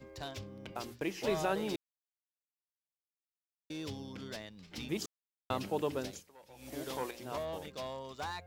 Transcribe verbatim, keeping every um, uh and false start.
Tam prišli za nimi. Vyslal nám podobenstvo o úkoli na poli.